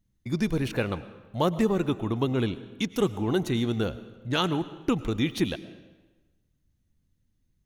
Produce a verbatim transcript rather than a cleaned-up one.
നികുതി പരിഷ്കരണം മധ്യവർഗ കുടുംബങ്ങളിൽ ഇത്ര ഗുണം ചെയ്യുമെന്ന് ഞാൻ ഒട്ടും പ്രതീക്ഷിച്ചില്ല.